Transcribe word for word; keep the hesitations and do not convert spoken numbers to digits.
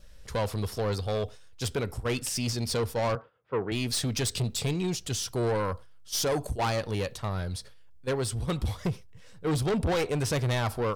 twelve from the floor as a whole. Just been a great season so far for Reeves, who just continues to score so quietly at times. There was one point, there was one point in the second half where